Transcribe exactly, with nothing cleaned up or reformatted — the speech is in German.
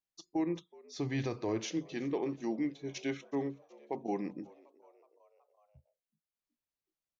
Bund sowie der Deutschen Kinder- und Jugendstiftung verbunden.